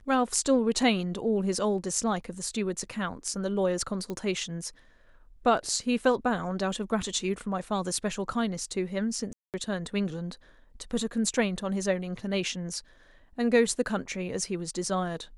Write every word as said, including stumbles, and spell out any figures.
Ralph still retained all his old dislike of the steward's accounts and the lawyer's consultations, but he felt bound, out of gratitude for my father's special kindness to him since he returned to England, to put a constraint on his own inclinations, and go to the country as he was desired.